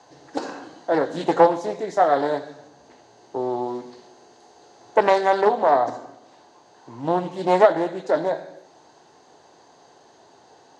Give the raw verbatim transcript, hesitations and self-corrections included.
အဲ့တော့ဒီတကုံစီကိစ္စကလည်းဟိုတနိုင်ငံလုံးမှာမွန်ပြည်နယ်ကလည်းဒီချက်နဲ့